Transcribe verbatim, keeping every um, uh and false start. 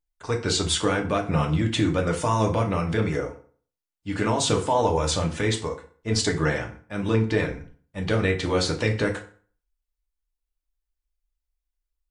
Click the subscribe button on YouTube and the follow button on Vimeo. You can also follow us on Facebook, Instagram, and LinkedIn, and donate to us at ThinkTech.